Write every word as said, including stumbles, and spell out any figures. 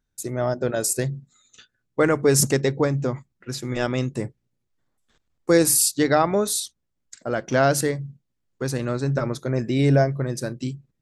Sí, me abandonaste. Bueno, pues, ¿qué te cuento? Resumidamente, pues llegamos a la clase, pues ahí nos sentamos con el Dylan, con el Santi,